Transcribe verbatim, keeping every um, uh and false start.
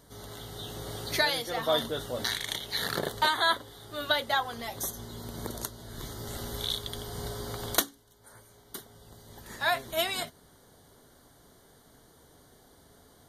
Try this out. I'm gonna bite this one. Uh-huh. I'm gonna bite that one next. Alright, aim it.